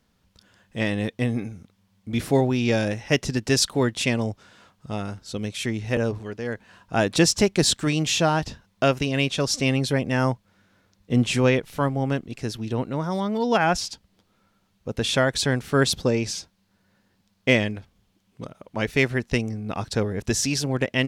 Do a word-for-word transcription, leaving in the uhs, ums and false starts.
And and before we uh, head to the Discord channel, uh, so make sure you head over there. Uh, just take a screenshot of the N H L standings right now. Enjoy it for a moment because we don't know how long it will last. But the Sharks are in first place. And my favorite thing in October, if the season were to end